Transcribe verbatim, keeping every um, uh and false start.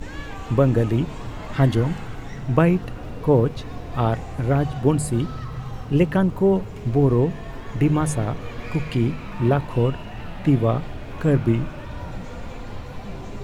ᱵᱟᱝᱜᱟᱞᱤ, ᱦᱟᱡᱚᱝ, ᱵᱟᱭᱤᱴ, ᱠᱳᱪ ᱟᱨ ᱨᱟᱡᱽᱵᱚᱝᱥᱤ ᱞᱮᱠᱟᱱ ᱠᱚ ᱵᱳᱨᱳ, ᱰᱤᱢᱟᱥᱟ, ᱠᱩᱠᱤ, ᱞᱟᱠᱷᱚᱨ, ᱛᱤᱣᱟ, ᱠᱟᱨᱵᱤ,